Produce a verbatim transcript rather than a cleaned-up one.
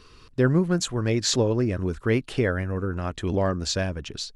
Their movements were made slowly and with great care in order not to alarm the savages.